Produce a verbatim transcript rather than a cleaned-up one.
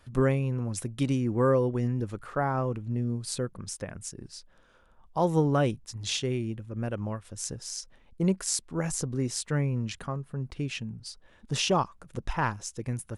Brain was the giddy whirlwind of a crowd of new circumstances, all the light and shade of a metamorphosis, inexpressibly strange confrontations, the shock of the past against the